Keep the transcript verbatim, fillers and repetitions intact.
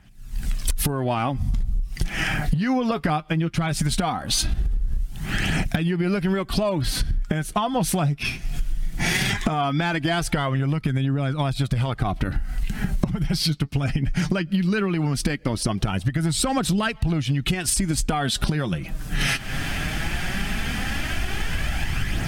for a while, you will look up and you'll try to see the stars. And you'll be looking real close. And it's almost like uh, Madagascar when you're looking, then you realize, oh, that's just a helicopter. Oh, that's just a plane. Like, you literally will mistake those sometimes because there's so much light pollution you can't see the stars clearly.